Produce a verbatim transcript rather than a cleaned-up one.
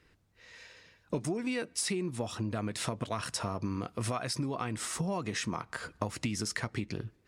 Obwohl wir zehn Wochen damit verbracht haben, war es nur ein Vorgeschmack auf dieses Kapitel.